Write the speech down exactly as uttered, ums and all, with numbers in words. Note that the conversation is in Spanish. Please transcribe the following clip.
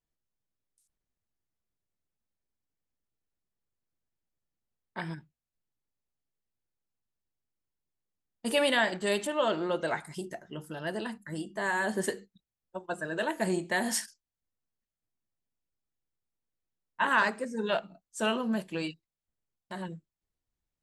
Ajá. Es que mira, yo he hecho lo, lo de las cajitas, los flanes de las cajitas, los pasteles de las cajitas. Ajá, que solo, solo los mezclo y... Ajá.